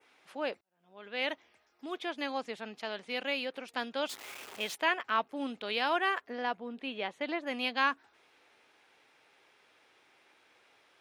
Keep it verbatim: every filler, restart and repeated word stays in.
fue para no volver. Muchos negocios han echado el cierre y otros tantos están a punto. Y ahora la puntilla se les deniega